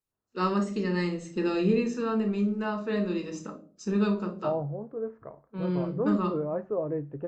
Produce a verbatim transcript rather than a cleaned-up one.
あんま好きじゃないんですけど、イギリスはね、みんなフレンドリーでした。それが良かっあ、た。本当ですか。うなんか、ん、ドイツなんか、愛想悪いって結